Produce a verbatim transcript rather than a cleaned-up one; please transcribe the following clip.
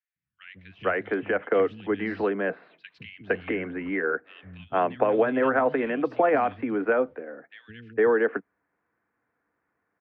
right? Because Jeffcoat would usually miss six games a year. Um, but when they were healthy and in the playoffs, he was out there. They were a different